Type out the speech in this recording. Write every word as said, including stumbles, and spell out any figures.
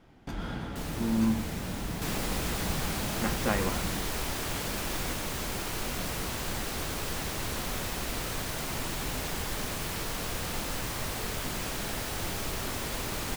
อืมหนักใจว่ะ